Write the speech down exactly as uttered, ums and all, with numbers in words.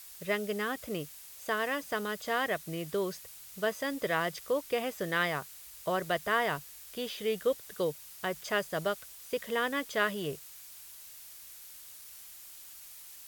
रंगनाथ ने, सारा समाचार अपने दोस्त, वसंतराज को कह सुनाया, और बताया, कि श्रीगुप्त को, अच्छा सबक़ सिखलाना चाहिए।